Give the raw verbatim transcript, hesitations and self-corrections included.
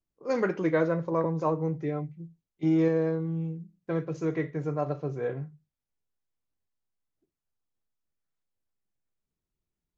Lembrei-te de ligar, já não falávamos há algum tempo e hum, também para saber o que é que tens andado a fazer.